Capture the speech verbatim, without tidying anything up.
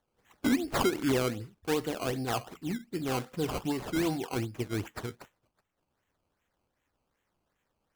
Ihn zu ehren wurde ein nach ihm benanntes Museum eingerichtet.